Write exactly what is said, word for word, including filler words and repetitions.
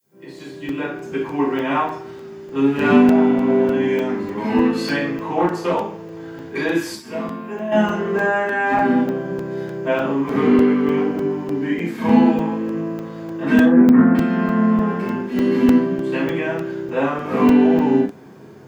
It's just you let the chord ring out. The same chord, so it's something that I have heard before. And then same again. That